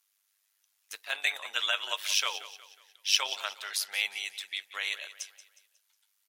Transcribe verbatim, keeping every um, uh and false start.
Depending on the level of show, show hunters may need to be braided.